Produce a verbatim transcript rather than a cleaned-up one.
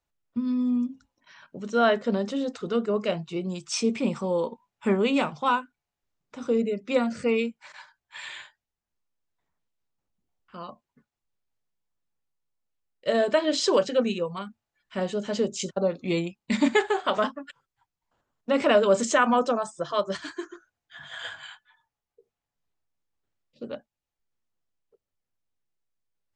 嗯，我不知道，可能就是土豆给我感觉你切片以后很容易氧化，它会有点变黑。好，呃，但是是我这个理由吗？还是说它是有其他的原因？好吧，那看来我是瞎猫撞到死耗子。是的，